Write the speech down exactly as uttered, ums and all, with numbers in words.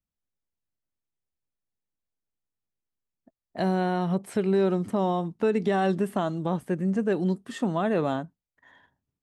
Ee, Hatırlıyorum, tamam. Böyle geldi sen bahsedince de unutmuşum var ya ben.